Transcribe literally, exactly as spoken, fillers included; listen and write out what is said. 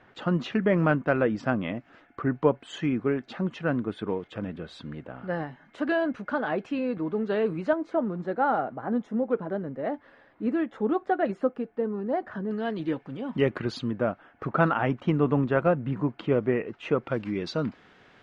천칠백만 달러 이상의 불법 수익을 창출한 것으로 전해졌습니다. 네, 최근 북한 아이티 노동자의 위장 취업 문제가 많은 주목을 받았는데 이들 조력자가 있었기 때문에 가능한 일이었군요. 예, 그렇습니다. 북한 아이티 노동자가 미국 기업에 취업하기 위해선